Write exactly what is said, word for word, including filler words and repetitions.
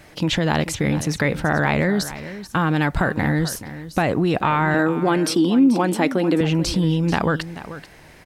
making sure that experience is great for our riders um, and our partners. But we are one team, one cycling division team that works